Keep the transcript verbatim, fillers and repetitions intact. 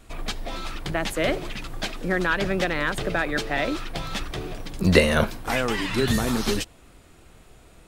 That's it? You're not even gonna ask about your pay? Damn. I already did my negotiation.